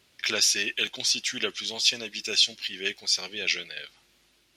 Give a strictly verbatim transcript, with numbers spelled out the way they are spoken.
Classée, elle constitue la plus ancienne habitation privée conservée à Genève.